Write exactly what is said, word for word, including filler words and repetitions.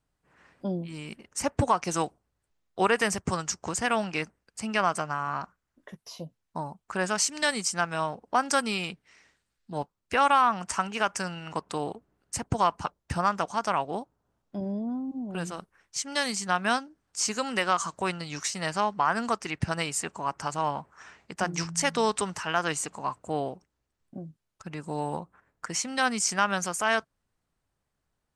응, 이 세포가 계속 오래된 세포는 죽고 새로운 게 생겨나잖아. 그치. 어, 그래서 십 년이 지나면 완전히 뭐 뼈랑 장기 같은 것도 세포가 바- 변한다고 하더라고. 음, 그래서 십 년이 지나면 지금 내가 갖고 있는 육신에서 많은 것들이 변해 있을 것 같아서 일단 음, 육체도 좀 달라져 있을 것 같고, 음, 그리고 그 십 년이 지나면서 쌓였던